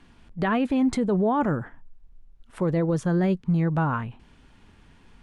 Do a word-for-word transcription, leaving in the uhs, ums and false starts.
Dive into the water, for there was a lake nearby.